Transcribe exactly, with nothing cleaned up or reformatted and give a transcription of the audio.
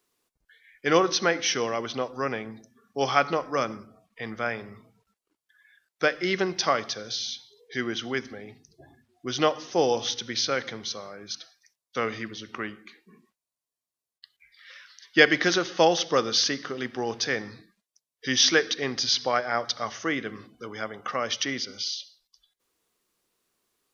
in order to make sure I was not running or had not run in vain. But even Titus, who was with me, was not forced to be circumcised, though he was a Greek. Yet because of false brothers secretly brought in, who slipped in to spy out our freedom that we have in Christ Jesus,